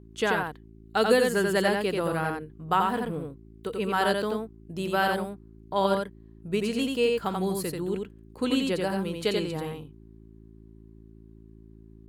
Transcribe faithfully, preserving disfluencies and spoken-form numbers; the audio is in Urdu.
چار اگر زلزلہ کے دوران باہر ہوں تو عمارتوں، دیواروں اور بجلی کے کھمبوں سے دور کھلی جگہ میں چلے جائیں۔